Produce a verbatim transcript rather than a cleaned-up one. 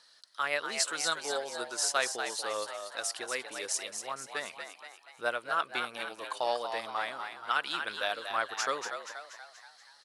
I at least resemble the disciples of Aesculapius in one thing, that of not being able to call a day my own, not even that of my betrothal.